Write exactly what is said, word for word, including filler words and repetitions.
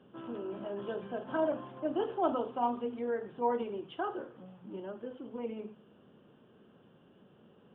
and just a kind of, you know, this is one of those songs that you're exhorting each other. You know, this is when you